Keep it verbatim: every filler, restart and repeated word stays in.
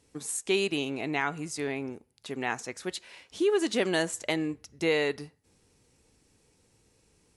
skating, and now he's doing gymnastics, which he was a gymnast and did